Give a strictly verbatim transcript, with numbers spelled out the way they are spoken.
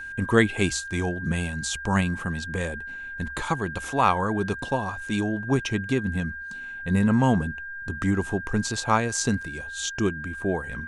In great haste the old man sprang from his bed, and covered the flower with the cloth the old witch had given him, and in a moment the beautiful Princess Hyacinthia stood before him.